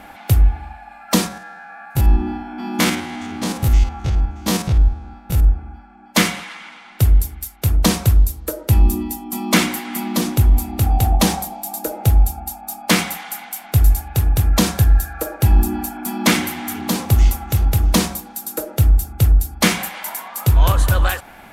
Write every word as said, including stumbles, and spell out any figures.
Most of us